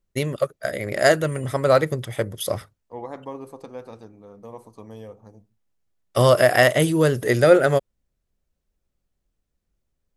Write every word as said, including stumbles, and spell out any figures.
قديم أك- يعني اقدم من محمد علي كنت بحبه بصراحه. وبحب برضه الفترة اللي هي بتاعت الدولة الفاطمية والحاجات دي. اه آه، آه، ايوه الدوله الامويه.